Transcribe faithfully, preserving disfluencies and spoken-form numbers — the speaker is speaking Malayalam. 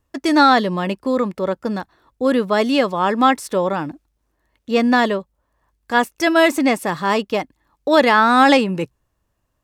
ഇരുപത്തിനാല് മണിക്കൂറും തുറക്കുന്ന ഒരു വലിയ വാൾമാർട്ട് സ്റ്റോറാണ്, എന്നാലോ കസ്റ്റമേഴ്സിനെ സഹായിക്കാൻ ഒരാളെയും വെ